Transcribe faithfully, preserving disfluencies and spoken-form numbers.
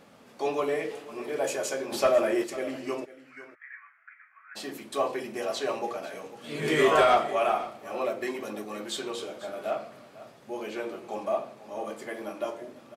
Congolais, on nous dit la chasse de Moussala na ye, tikali yom. Chez Victoire et Libération en Boka voilà, et on a béni bande de la Canada pour rejoindre le combat. On va tirer dans Dakou.